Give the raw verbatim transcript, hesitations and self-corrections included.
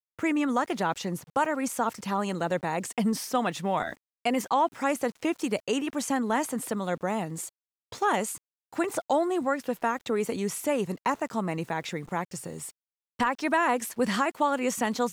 premium luggage options, buttery soft Italian leather bags, and so much more. And is all priced at fifty to eighty percent less than similar brands. Plus, Quince only works with factories that use safe and ethical manufacturing practices. Pack your bags with high-quality essentials